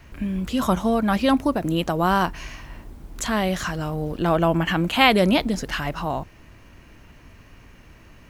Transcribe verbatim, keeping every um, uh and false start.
พี่ขอโทษเนาะที่ต้องพูดแบบนี้แต่ว่าใช่ค่ะเราเราเรามาทำแค่เดือนนี้เดือนสุดท้ายพอ